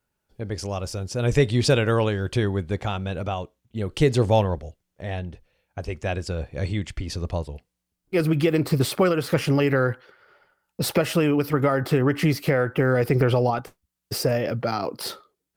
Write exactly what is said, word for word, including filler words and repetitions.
It makes a lot of sense. And I think you said it earlier too, with the comment about, you know, kids are vulnerable. And I think that is a, a huge piece of the puzzle. As we get into the spoiler discussion later, especially with regard to Richie's character, I think there's a lot to say about